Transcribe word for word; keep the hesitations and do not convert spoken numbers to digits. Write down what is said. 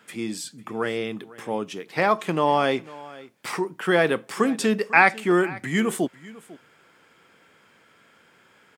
his grand project. How can I pr- create a printed, accurate, beautiful